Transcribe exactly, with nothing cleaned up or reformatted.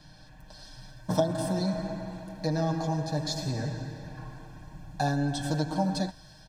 Thankfully, in our context here, and for the context